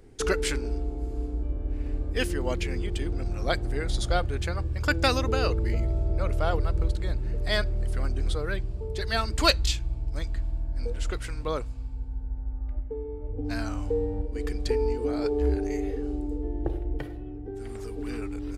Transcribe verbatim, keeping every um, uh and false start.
Description. If you're watching on YouTube, remember to like the video, subscribe to the channel, and click that little bell to be notified when I post again. And if you aren't doing so already, check me out on Twitch. Link in the description below. Now we continue our journey through the wilderness.